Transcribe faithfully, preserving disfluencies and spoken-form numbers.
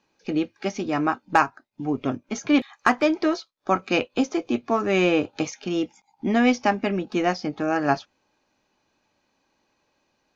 script que se llama back button script. Atentos porque este tipo de scripts no están permitidas en todas las